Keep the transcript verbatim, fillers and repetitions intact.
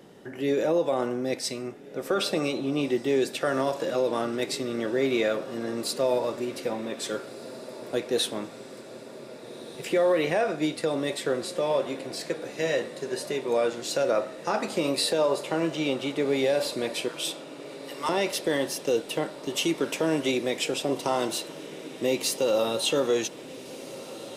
To do Elevon mixing, the first thing that you need to do is turn off the Elevon mixing in your radio and install a V TAIL mixer like this one. If you already have a V TAIL mixer installed, you can skip ahead to the stabilizer setup. Hobby King sells Turnigy and G W S mixers. In my experience, the, the cheaper Turnigy mixer sometimes makes the uh, servos